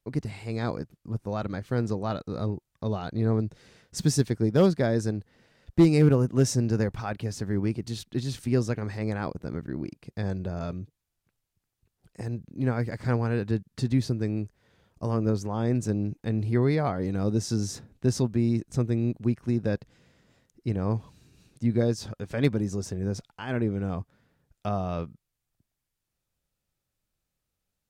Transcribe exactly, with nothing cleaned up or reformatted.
don't get to hang out with, with a lot of my friends a lot, a, a lot, you know, and specifically those guys, and being able to listen to their podcast every week, it just, it just feels like I'm hanging out with them every week. And, um, and, you know, I, I kind of wanted to, to do something along those lines, and, and here we are. You know, this is, this will be something weekly that, you know, you guys, if anybody's listening to this, I don't even know, uh,